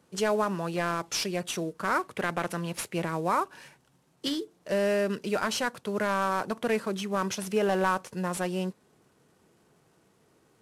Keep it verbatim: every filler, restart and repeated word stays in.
działa moja przyjaciółka, która bardzo mnie wspierała i y, Joasia, która, do której chodziłam przez wiele lat na zajęcia